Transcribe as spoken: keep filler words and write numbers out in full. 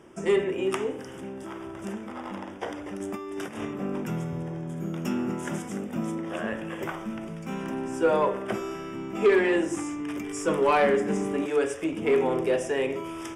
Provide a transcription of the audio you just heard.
and easy. Alright. So here is some wires. This is the U S B cable, I'm guessing.